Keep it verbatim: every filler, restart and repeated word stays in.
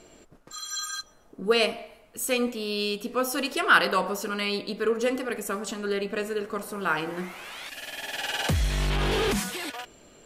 Uè, senti, ti posso richiamare dopo se non è iperurgente perché stavo facendo le riprese del corso online.